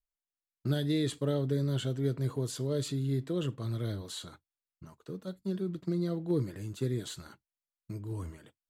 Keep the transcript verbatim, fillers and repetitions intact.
Надеюсь, правда, и наш ответный ход с Васей ей тоже понравился. Но кто так не любит меня в Гомеле, интересно? Гомель.